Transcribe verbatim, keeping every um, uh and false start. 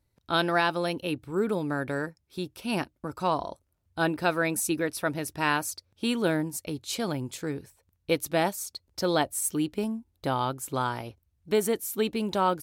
unraveling a brutal murder he can't recall. Uncovering secrets from his past, he learns a chilling truth. It's best to let sleeping dogs lie. Visit sleeping dogs